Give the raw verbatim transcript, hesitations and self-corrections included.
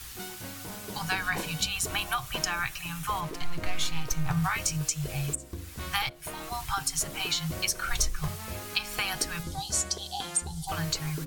Although refugees may not be directly involved in negotiating and writing T As, their informal participation is critical if they are to embrace T As and voluntary